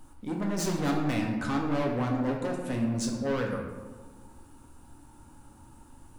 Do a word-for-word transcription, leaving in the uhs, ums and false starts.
Even as a young man, Conwell won local fame as an orator.